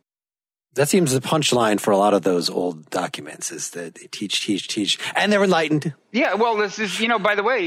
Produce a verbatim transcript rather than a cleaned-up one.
That seems the punchline for a lot of those old documents is that they teach, teach, teach, and they're enlightened. Yeah, well, this is, you know, by the way,